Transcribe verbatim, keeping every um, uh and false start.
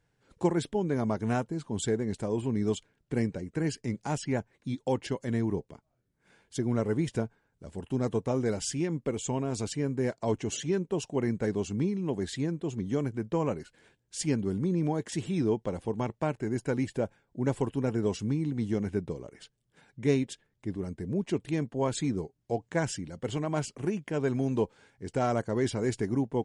Corresponden a magnates con sede en Estados Unidos, treinta y tres en Asia y ocho en Europa. Según la revista, la fortuna total de las cien personas asciende a ochocientos cuarenta y dos mil novecientos millones de dólares, siendo el mínimo exigido para formar parte de esta lista una fortuna de dos mil millones de dólares. Gates, que durante mucho tiempo ha sido, o casi, la persona más rica del mundo, está a la cabeza de este grupo